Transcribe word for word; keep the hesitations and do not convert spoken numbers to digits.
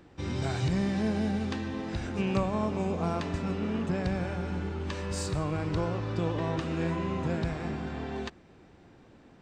나는 너무 아픈데 성한 곳도 없는데